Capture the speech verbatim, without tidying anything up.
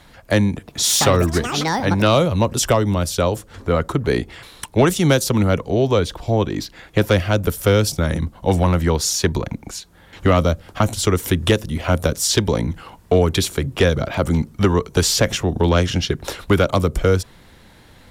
and so rich. And no, I'm not describing myself, though I could be. What if you met someone who had all those qualities, yet they had the first name of one of your siblings? You either have to sort of forget that you have that sibling or just forget about having the the sexual relationship with that other person.